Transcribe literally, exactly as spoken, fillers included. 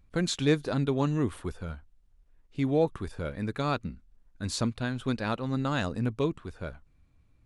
Prince lived under one roof with her. He walked with her in the garden, and sometimes went out on the Nile in a boat with her.